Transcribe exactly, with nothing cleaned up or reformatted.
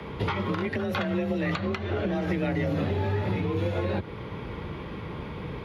दोनों class available है मारुति गाड़ियों में।